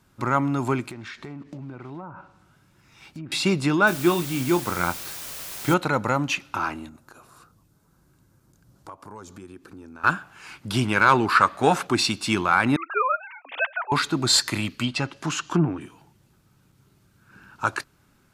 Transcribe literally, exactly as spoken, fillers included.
Абрамовна Валькенштейн умерла, и все дела вел ее брат Петр Абрамович Анненков. По просьбе Репнина генерал Ушаков посетил Анненкова, чтобы скрепить отпускную. А